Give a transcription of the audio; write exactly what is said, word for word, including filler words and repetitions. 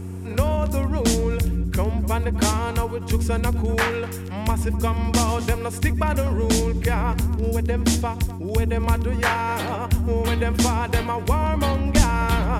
Know the rule. Come from the corner with jokes and a cool. Massive combo, them not stick by the rule. Car where them fa, where them a do ya? Where them fa, them a warmonger.